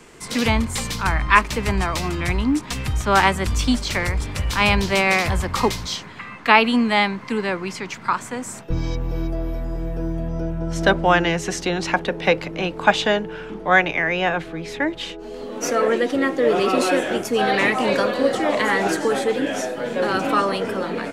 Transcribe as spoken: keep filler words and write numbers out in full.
Students are active in their own learning, so as a teacher, I am there as a coach, guiding them through the research process. Step one is the students have to pick a question or an area of research. So we're looking at the relationship between American gun culture and school shootings uh, following Columbine.